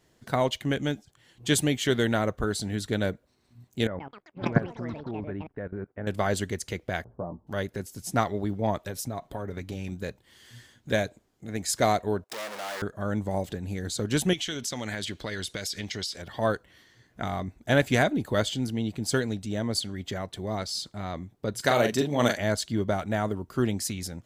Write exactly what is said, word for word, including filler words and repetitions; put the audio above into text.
college commitment, just make sure they're not a person who's going to, you know, who has three schools that, he, that an advisor gets kicked back from, right? That's that's not what we want. That's not part of the game that that I think Scott or Dan and I are, are involved in here. So just make sure that someone has your player's best interests at heart. Um, and if you have any questions, I mean, you can certainly D M us and reach out to us. Um, but Scott, I did want to ask you about now the recruiting season.